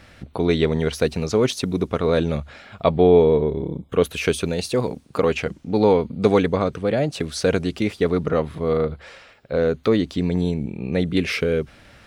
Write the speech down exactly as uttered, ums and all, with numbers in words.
коли є в університеті на заочці, буду паралельно, або просто щось одне із цього. Коротше, було доволі багато варіантів, серед яких я вибрав той, який мені найбільше